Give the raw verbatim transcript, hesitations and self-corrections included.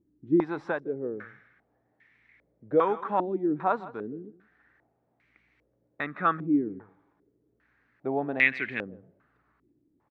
Jesus said to her, "Go call your husband and come here." The woman answered him,